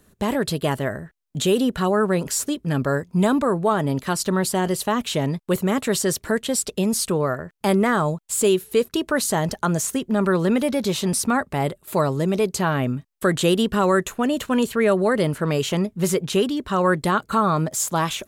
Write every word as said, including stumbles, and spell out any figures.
better together. J D Power ranks Sleep Number number one in customer satisfaction with mattresses purchased in-store. And now, save fifty percent on the Sleep Number Limited Edition Smart Bed for a limited time. For J D Power twenty twenty-three award information, visit j d power dot com slash